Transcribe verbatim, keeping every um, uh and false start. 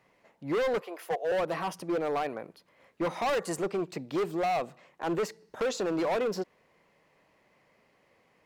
You're looking for, oh, there has to be an alignment. Your heart is looking to give love, and this person in the audience is